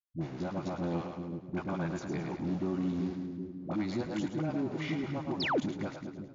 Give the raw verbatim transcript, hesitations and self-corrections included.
Zapadá na Kamenské údolí, aby připravil všechno podle příkazu.